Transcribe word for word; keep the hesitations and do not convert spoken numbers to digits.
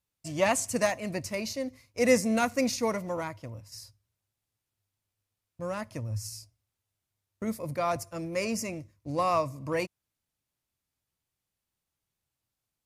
yes to that invitation, it is nothing short of miraculous. Miraculous. Proof of God's amazing love breaking